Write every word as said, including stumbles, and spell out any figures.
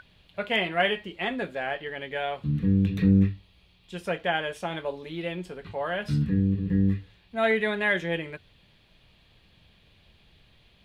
Okay, and right at the end of that, you're going to go just like that as kind of a lead into the chorus. And all you're doing there is you're hitting the